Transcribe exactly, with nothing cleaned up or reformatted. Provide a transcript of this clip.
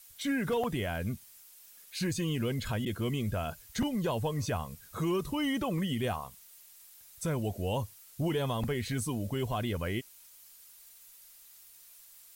制高点是新一轮产业革命的重要方向和推动力量。在我国，物联网被“十四五”规划列为